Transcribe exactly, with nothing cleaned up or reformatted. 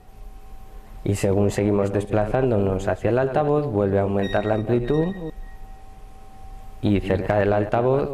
Y según seguimos desplazándonos hacia el altavoz, vuelve a aumentar la amplitud y cerca del altavoz